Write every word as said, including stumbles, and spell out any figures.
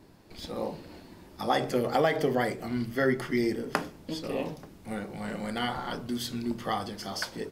So I like to I like to write. I'm very creative. Okay. So when when, when I, I do some new projects, I'll spit.